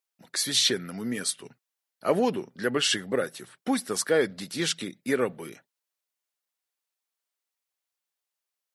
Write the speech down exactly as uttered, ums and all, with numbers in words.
к священному месту. А воду для больших братьев пусть таскают детишки и рабы.